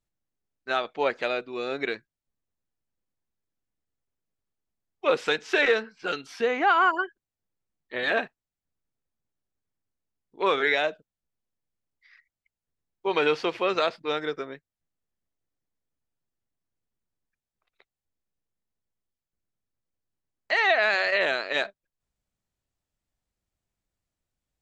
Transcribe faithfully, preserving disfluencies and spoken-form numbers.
Não, pô, aquela do Angra. Pô, Saint Seiya. Saint Seiya. É? Pô, obrigado. Pô, mas eu sou fãzaço do Angra também. É, é, é.